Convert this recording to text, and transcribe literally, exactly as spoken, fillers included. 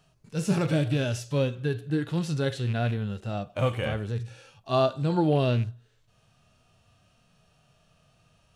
That's not a bad guess, but the, the Clemson's actually not even in the top okay. five or six. Uh, number one,